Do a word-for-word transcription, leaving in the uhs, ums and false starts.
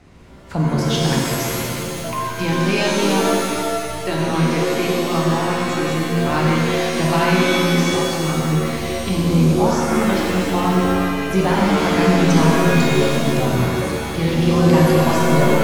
Famoso Steinfest. Die Andrea hier, der neunte Februar morgens, wir sind gerade dabei, uns aufzumachen in den Osten Richtung Norden. Sie waren in den vergangenen Tagen unterwegs in Dortmund, die Region ganz im Osten der